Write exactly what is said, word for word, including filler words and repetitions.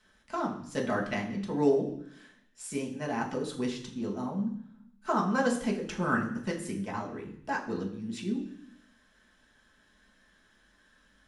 "Come," said D'Artagnan to Raoul, seeing that Athos wished to be alone. "Come, let us take a turn in the fencing gallery. That will amuse you."